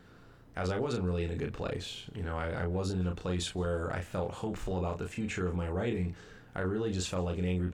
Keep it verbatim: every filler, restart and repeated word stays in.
as I wasn't really in a good place. You know, I, I wasn't in a place where I felt hopeful about the future of my writing. I really just felt like an angry